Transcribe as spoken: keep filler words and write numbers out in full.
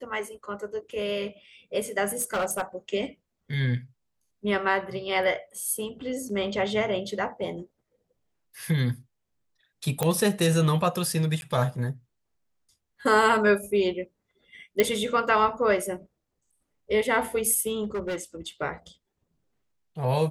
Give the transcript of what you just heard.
muito mais em conta do que esse das escolas, sabe por quê? Hum, Minha madrinha, ela é simplesmente a gerente da pena. hum. Que com certeza não patrocina o Beach Park, né? Ah, meu filho, deixa eu te contar uma coisa. Eu já fui cinco vezes pro Beach Park. Ó,